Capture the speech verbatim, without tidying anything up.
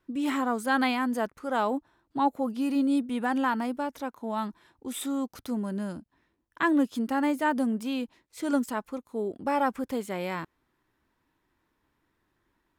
बिहाराव जानाय आनजादफोराव मावख'गिरिनि बिबान लानाय बाथ्राखौ आं उसु खुथु मोनो। आंनो खिन्थानाय जादों दि सोलोंसाफोरखौ बारा फोथायजाया।